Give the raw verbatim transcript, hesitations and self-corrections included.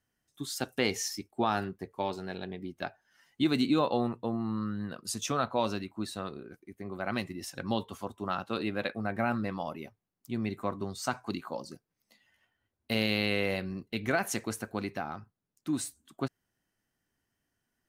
tu sapessi quante cose nella mia vita. Io vedi, io ho un, ho un se c'è una cosa di cui sono, ritengo veramente di essere molto fortunato, di avere una gran memoria. Io mi ricordo un sacco di cose. E, e grazie a questa qualità, tu,